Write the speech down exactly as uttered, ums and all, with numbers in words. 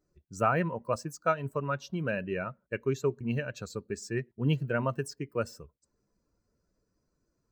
Zájem o klasická informační média, jako jsou knihy a časopisy, u nich dramaticky klesl.